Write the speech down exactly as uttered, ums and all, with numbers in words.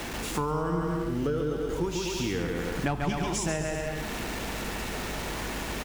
firm little push here. Now, people said,